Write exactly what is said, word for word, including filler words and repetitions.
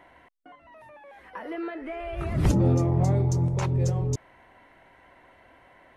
I live my day every day.